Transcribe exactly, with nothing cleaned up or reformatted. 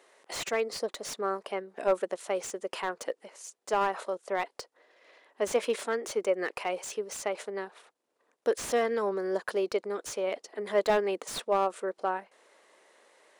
A strange sort of smile came over the face of the Count at this direful threat, as if he fancied in that case he was safe enough. But Sir Norman luckily did not see it, and heard only the suave reply.